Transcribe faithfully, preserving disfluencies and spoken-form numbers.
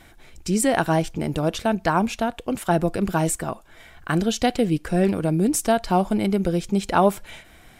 Diese erreichten in Deutschland Darmstadt und Freiburg im Breisgau. Andere Städte wie Köln oder Münster tauchen in dem Bericht nicht auf.